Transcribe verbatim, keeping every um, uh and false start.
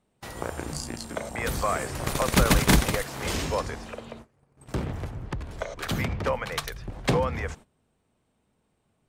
Be advised, hostile H C X being spotted. We're being dominated. Go on the...